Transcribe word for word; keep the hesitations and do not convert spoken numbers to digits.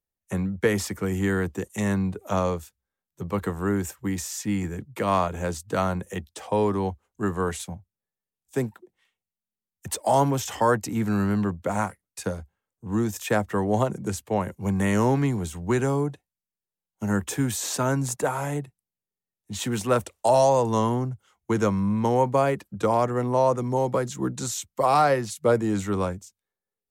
And basically here at the end of the book of Ruth, we see that God has done a total reversal. I think it's almost hard to even remember back to Ruth chapter one at this point, when Naomi was widowed, when her two sons died, and she was left all alone with a Moabite daughter-in-law. The Moabites were despised by the Israelites.